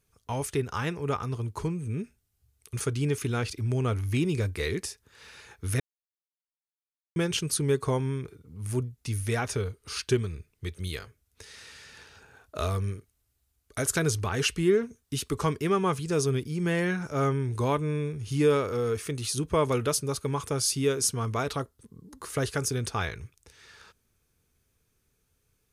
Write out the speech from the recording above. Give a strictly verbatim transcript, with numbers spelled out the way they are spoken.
auf den ein oder anderen Kunden und verdiene vielleicht im Monat weniger Geld, wenn Menschen zu mir kommen, wo die Werte stimmen mit mir. Ähm, als kleines Beispiel, ich bekomme immer mal wieder so eine E-Mail, ähm, Gordon, hier, äh, finde ich super, weil du das und das gemacht hast, hier ist mein Beitrag, vielleicht kannst du den teilen.